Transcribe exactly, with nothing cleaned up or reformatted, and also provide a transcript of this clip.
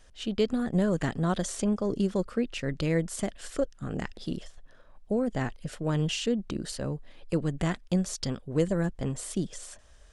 She did not know that not a single evil creature dared set foot on that heath, or that if one should do so, it would that instant wither up and cease.